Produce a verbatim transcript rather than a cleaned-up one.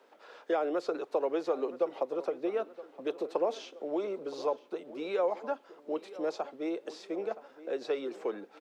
يعني مثلا الترابيزه اللي قدام حضرتك ديت بتترش وبالظبط دقيقه واحده وتتمسح باسفنجه زي الفل.